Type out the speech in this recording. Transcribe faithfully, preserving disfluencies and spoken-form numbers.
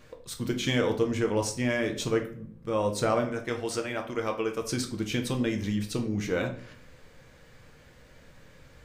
skutečně je o tom, že vlastně člověk, co já vím, tak je hozený na tu rehabilitaci skutečně co nejdřív, co může.